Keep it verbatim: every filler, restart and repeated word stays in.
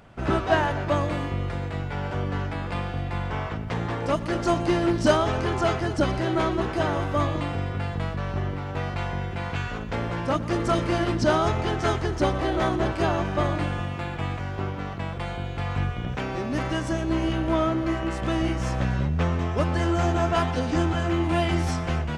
My backbone. Talking, talking, talking, talking, talking on the car phone. Talking, talking, talking, talking, talking on the car phone. And if there's anyone in space, what they learn about the human